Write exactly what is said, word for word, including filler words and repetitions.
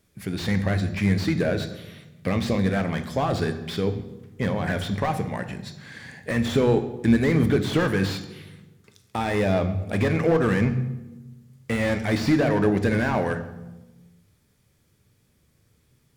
for the same price as G N C does, but I'm selling it out of my closet, so, you know, I have some profit margins. And so in the name of good service, I uh, I get an order in, and I see that order within an hour,